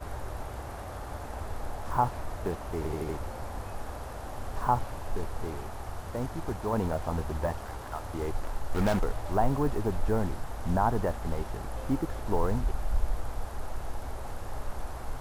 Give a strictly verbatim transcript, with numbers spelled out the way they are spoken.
Custody. Custody. Thank you for joining us on this adventure in pronunciation. Remember, language is a journey, not a destination. Keep exploring.